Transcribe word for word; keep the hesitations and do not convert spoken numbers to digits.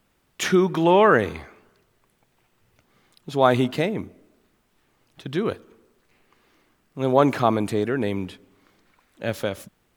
to glory. That's why he came, to do it. And then one commentator named F F